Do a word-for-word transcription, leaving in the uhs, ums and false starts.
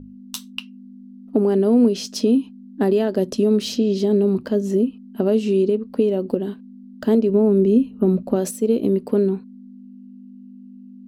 Omwana w'omwishiki ari hagati y'omushaija n'omukazi abajwaire ebikwiragura kandi bombi bamukwatsire emikono.